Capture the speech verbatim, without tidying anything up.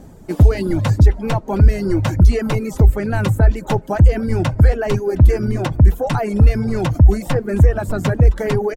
kwenyu checking up a menu D M Minister of Finance alikopa M U vela iwe game you before I name you kuisebenzela sazaleka iwe